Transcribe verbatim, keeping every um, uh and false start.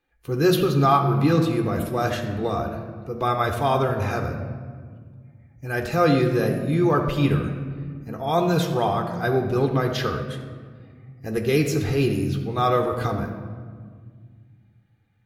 For this was not revealed to you by flesh and blood, but by my Father in heaven. And I tell you that you are Peter, and on this rock I will build my church, and the gates of Hades will not overcome it.